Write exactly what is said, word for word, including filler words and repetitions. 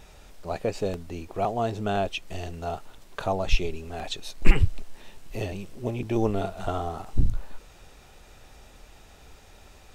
like I said, the grout lines match and uh, color shading matches. And when you're doing a uh,